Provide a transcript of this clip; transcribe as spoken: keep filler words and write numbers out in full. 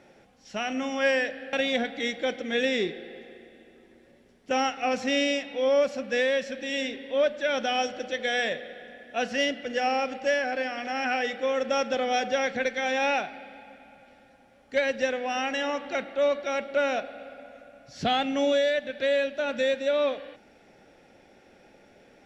सानू ये सारी हकीकत मिली तो असी उस देश की उच्च अदालत च गए। असी पंजाब ते हरियाणा हाई कोर्ट का दरवाजा खड़काया कि जरवाणियों घट्टो घट सानू ये डिटेल तो दे दिओ।